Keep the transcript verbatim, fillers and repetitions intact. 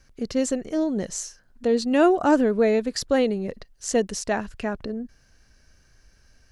"It is an illness. There's no other way of explaining it," said the staff captain.